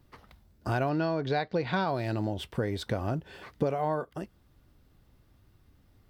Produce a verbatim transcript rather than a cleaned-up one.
I don't know exactly how animals praise God, but our